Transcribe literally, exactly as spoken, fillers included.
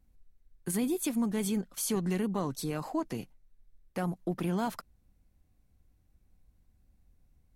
Зайдите в магазин «Все для рыбалки и охоты», там у прилавка